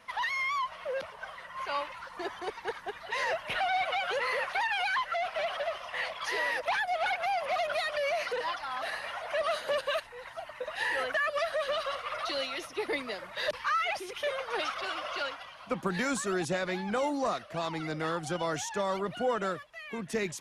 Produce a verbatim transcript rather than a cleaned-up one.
So. Daddy, like this, gonna get me. Back off. Come on. Julie. Julie, you're scaring them. I'm scared. Wait, Julie, Julie. The producer is having no luck calming the nerves of our star reporter, who takes